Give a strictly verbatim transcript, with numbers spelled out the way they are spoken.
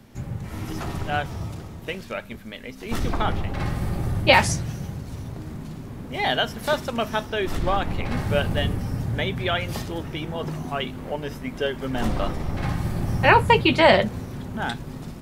Uh, things working for me at least. Are you still crouching? Yes. Yeah, that's the first time I've had those working, but then maybe I installed B mod. I honestly don't remember. I don't think you did. No.